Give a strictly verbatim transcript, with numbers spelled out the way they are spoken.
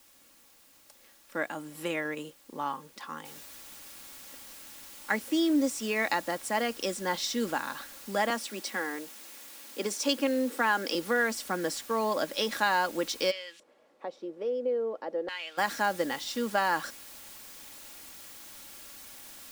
for a very long time. Our theme this year at Bet Tzedek is Nashuva, let us return. It is taken from a verse from the scroll of Eicha, which is Hashivenu Adonai Elecha v'Nashuva.